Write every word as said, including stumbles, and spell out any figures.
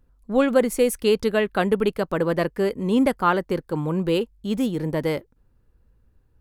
உள்வரிசை ஸ்கேட்டுகள் கண்டுபிடிக்கப்படுவதற்கு நீண்ட காலத்திற்கு முன்பே இது இருந்தது.